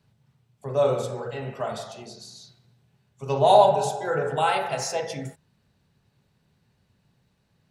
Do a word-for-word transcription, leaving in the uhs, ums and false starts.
for those who are in Christ Jesus. For the law of the Spirit of life has set you free.